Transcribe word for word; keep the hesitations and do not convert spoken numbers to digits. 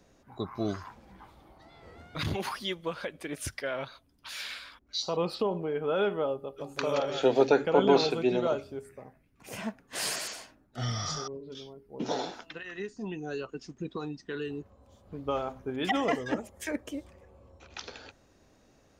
Какой пул? Ух, ебать, тридцать. Хорошо мы их, да, ребята? Постарались. Что вы так по боссу били? Андрей, резни меня, я хочу преклонить колени. Да, ты видел это, да?